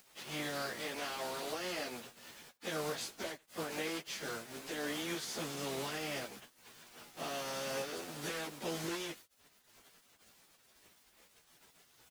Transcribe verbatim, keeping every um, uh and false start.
here in our land, their respect for nature, their use of the land, uh, their belief